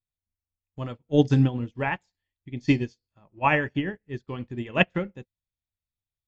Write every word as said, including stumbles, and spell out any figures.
one of Olds and Milner's rats. You can see this uh, wire here is going to the electrode that